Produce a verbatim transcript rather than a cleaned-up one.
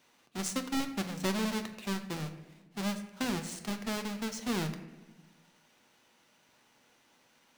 He sipped and examined it carefully, and his eyes stuck out of his head.